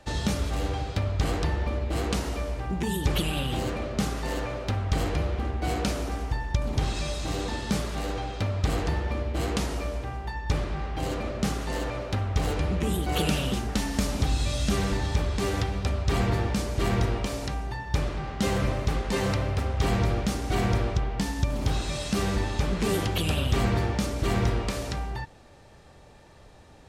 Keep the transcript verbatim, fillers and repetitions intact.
Be gay. Be gay. Be gay.